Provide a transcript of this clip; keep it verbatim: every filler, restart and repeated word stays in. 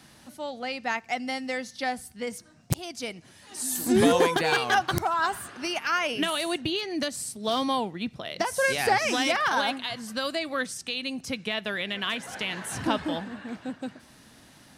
a full layback, and then there's just this pigeon slowing down across the ice. No, it would be in the slow-mo replays. That's what yes. I'm saying, like, yeah. Like as though they were skating together in an ice dance couple.